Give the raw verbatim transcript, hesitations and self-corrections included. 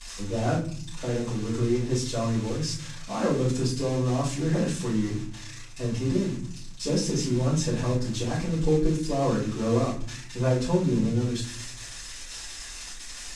The dad, cried Uncle Wiggily in his jolly voice, "I'll lift the stone off your head for you." And he did, just as he once had helped a Jack-in-the-Pulpit flower to grow up, as I told you in another